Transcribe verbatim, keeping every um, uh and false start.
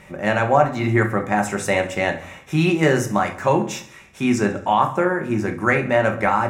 And I wanted you to hear from Pastor Sam Chan. He is my coach. He's an author. He's a great man of God.